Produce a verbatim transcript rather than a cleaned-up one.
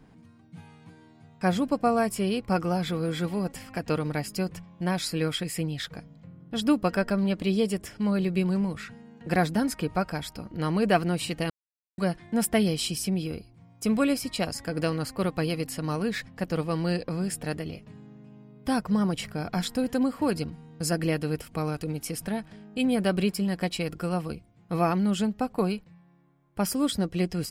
Хожу по палате и поглаживаю живот, в котором растет наш с Лешей сынишка. Жду, пока ко мне приедет мой любимый муж. Гражданский пока что, но мы давно считаем друга настоящей семьей. Тем более сейчас, когда у нас скоро появится малыш, которого мы выстрадали. «Так, мамочка, а что это мы ходим?» Заглядывает в палату медсестра и неодобрительно качает головой. «Вам нужен покой». Послушно плетусь